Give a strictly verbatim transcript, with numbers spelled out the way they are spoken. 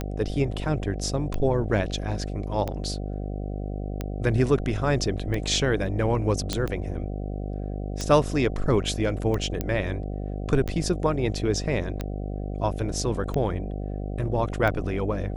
that he encountered some poor wretch asking alms. Then he looked behind him to make sure that no one was observing him, stealthily approached the unfortunate man, put a piece of money into his hand, often a silver coin, and walked rapidly away.